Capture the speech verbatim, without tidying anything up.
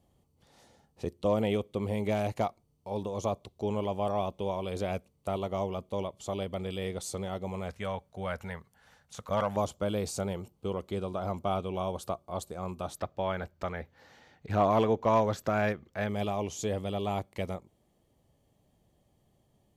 Sitten toinen juttu, mihinkä ehkä oltu osattu kunnolla varautua, oli se, että tällä kaudella tuolla salibändiliigassa niin aika monet joukkueet, niin se karvauspelissä niin pyrkii tuolta ihan päätylauvasta asti antaa sitä painetta, niin ihan alkukaudesta ei, ei meillä ollut siihen vielä lääkkeitä.